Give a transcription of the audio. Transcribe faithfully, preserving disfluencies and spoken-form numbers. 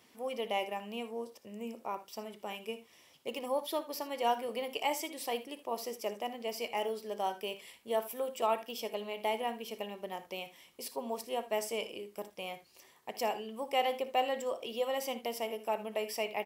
वो इधर डायग्राम नहीं है, वो नहीं आप समझ पाएंगे, लेकिन होप्स आपको समझ आ गई होगी ना कि ऐसे जो साइक्लिक प्रोसेस चलता है ना, जैसे एरोज लगा के या फ्लो चार्ट की शक्ल में, डायग्राम की शक्ल में बनाते हैं, इसको मोस्टली आप ऐसे करते हैं। अच्छा, वो कह रहा है कि पहला जो ये वाला सेंटेंस है कि कार्बन डाइऑक्साइड